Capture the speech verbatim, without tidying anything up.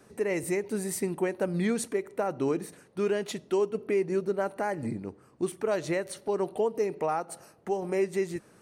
trezentos e cinquenta mil espectadores durante todo o período natalino. Os projetos foram contemplados por meio de